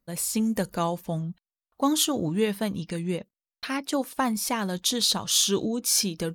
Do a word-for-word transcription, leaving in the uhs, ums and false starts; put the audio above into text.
了新的高峰。光是五月份一个月，他就犯下了至少十五起的